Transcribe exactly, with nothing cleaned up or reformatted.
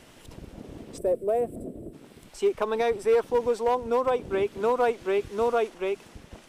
Step left. See it coming out as the airflow goes long? No right brake, no right brake, no right brake.